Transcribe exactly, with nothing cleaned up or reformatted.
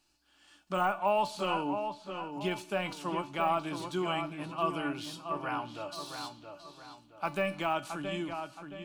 But I also, but I also give thanks for what God is doing in others around us. I thank God for you.